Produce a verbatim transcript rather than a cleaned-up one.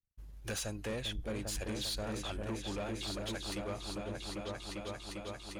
Descendeix per inserir-se en l'úvula i s'activa